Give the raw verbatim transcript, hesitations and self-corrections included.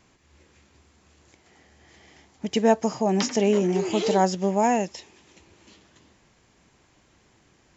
у тебя плохое настроение хоть раз бывает